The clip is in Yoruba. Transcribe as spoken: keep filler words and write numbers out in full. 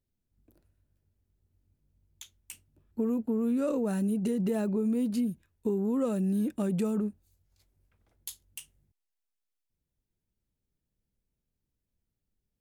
Kurukuru yóò wà ní déédé aago méjì òwúrọ̀ ní Ọjọ́rú.